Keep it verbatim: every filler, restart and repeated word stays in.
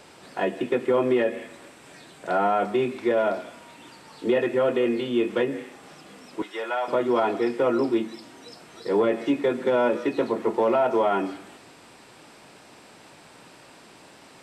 ay ci question miet big miet pyo den di yek bañ ku jela fa yuan ke to lugi e wa ci ka site protocolado an